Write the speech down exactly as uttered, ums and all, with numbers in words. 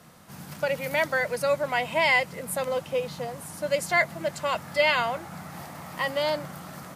But if you remember, it was over my head in some locations. So they start from the top down, and then